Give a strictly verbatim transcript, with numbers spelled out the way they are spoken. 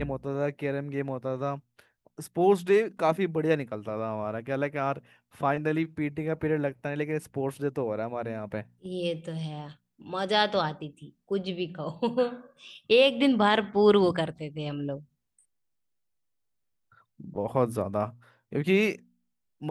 Game होता था, carrom game होता था। स्पोर्ट्स डे काफी बढ़िया निकलता था हमारा, क्या लगा यार, फाइनली पीटी का पीरियड लगता नहीं लेकिन स्पोर्ट्स डे तो हो रहा है हमारे यहाँ पे। ये तो है। मजा तो आती थी, कुछ भी कहो। एक दिन भरपूर वो करते थे हम लोग। बहुत ज्यादा, क्योंकि